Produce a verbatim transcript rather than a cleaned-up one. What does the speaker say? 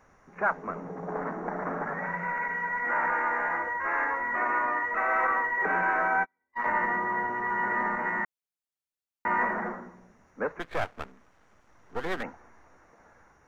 Chapman. Mister Chapman. Good evening.